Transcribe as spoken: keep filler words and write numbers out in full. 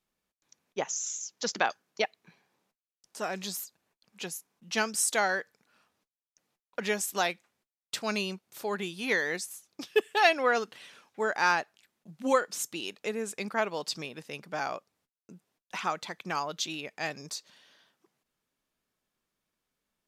Yes, just about. Yep. So I just just jump start just like twenty, forty years and we're we're at warp speed. It is incredible to me to think about how technology and